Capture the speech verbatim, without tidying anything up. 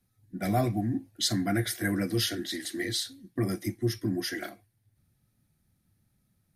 De l'àlbum se'n van extreure dos senzills més, però de tipus promocional.